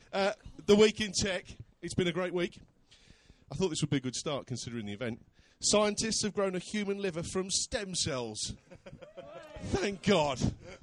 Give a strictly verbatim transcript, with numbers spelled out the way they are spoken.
Uh, the week in tech. It's been a great week. I thought this would be a good start considering the event. Scientists have grown a human liver from stem cells. Thank God.